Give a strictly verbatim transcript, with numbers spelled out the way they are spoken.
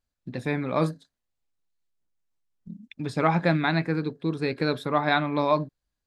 انت فاهم القصد؟ بصراحة كان معانا كذا دكتور زي كده، بصراحة يعني الله أكبر.